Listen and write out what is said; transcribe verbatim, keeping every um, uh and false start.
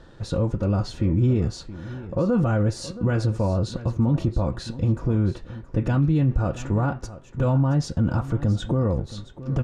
over the last few years. Other virus reservoirs of monkeypox include the Gambian pouched rat, dormice and African squirrels. The